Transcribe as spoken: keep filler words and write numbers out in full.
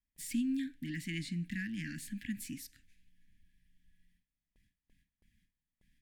insegna della sede centrale a San Francisco.